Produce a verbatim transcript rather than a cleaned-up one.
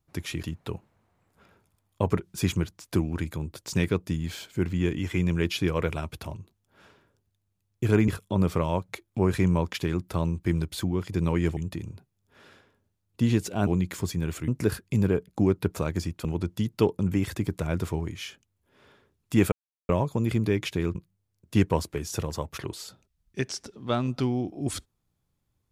der Chirito. Aber es ist mir zu traurig und zu negativ, für wie ich ihn im letzten Jahr erlebt habe. Ich erinnere mich an eine Frage, die ich ihm mal gestellt habe bei einem Besuch in der neuen Wohnung. Die ist jetzt eine Wohnung von seiner Freundin in einer guten Pflegesituation, wo der Tito ein wichtiger Teil davon ist. Die Frage, die ich ihm gestellt habe, die passt besser als Abschluss. Jetzt, wenn du auf